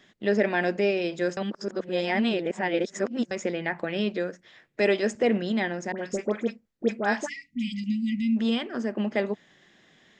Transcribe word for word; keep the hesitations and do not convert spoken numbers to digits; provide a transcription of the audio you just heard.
Los hermanos de ellos son Sofía y él es Alexo y pues Selena con ellos, pero ellos terminan, o sea, no sé por qué, qué pasa, que ellos no vuelven bien, o sea, como que algo